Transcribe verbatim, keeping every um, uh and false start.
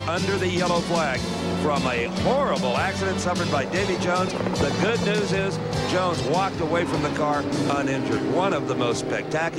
under the yellow flag from a horrible accident suffered by Davy Jones. The good news is Jones walked away from the car uninjured. One of the most spectacular